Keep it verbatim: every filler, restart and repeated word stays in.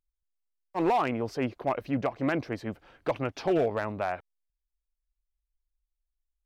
Online you'll see quite a few documentaries who've gotten a tour around there.